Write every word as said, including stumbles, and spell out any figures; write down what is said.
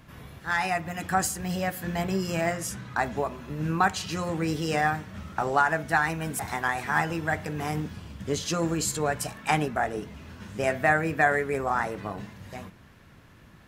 Hi, I've been a customer here for many years. I've bought much jewelry here, a lot of diamonds, and I highly recommend this jewelry store to anybody. They're very, very reliable.